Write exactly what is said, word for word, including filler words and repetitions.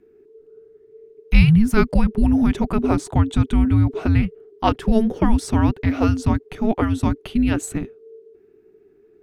এই নিজাকৈ পোন হৈ থকা ভাস্কৰ্যটোৰ দুয়োফালে আঁঠু অংশৰ ওচৰত এহাল যক্ষ আৰু যক্ষিনী আছে।